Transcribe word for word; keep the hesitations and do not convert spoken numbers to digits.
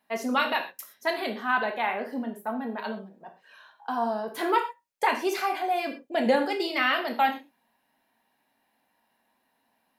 แต่ฉันว่าแบบฉันเห็นภาพแล้วแกก็คือมันต้องเป็นแบบอารมณ์เหมือนแบบเออฉันว่าจากที่ชายทะเลเหมือนเดิมก็ดีนะเหมือนตอน